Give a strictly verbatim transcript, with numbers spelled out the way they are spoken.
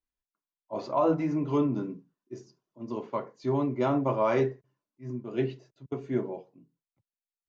Aus all diesen Gründen ist unsere Fraktion gern bereit, diesen Bericht zu befürworten.